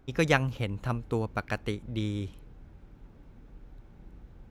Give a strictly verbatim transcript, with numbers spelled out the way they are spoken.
นี่ก็ยังเห็นทำตัวปกติดี